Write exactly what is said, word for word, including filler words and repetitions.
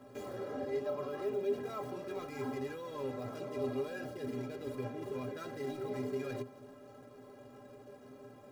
Eh, la portabilidad numérica fue un tema que generó bastante controversia, el sindicato se opuso bastante, dijo que se iba a...